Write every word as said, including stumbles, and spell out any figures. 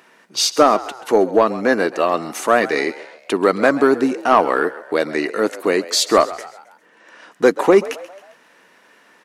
stopped for one minute on Friday to remember the hour when the earthquake struck. The quake